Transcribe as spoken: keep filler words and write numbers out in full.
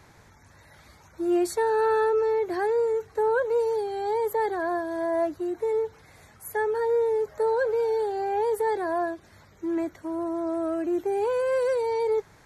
ये शाम ढल तो ले जरा, ये दिल संभल तो ले जरा, मैं थोड़ी देर